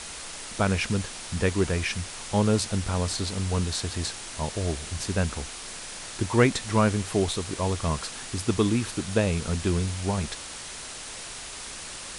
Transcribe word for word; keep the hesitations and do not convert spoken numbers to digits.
Banishment and degradation, honours and palaces and wonder cities are all incidental. The great driving force of the oligarchs is the belief that they are doing right.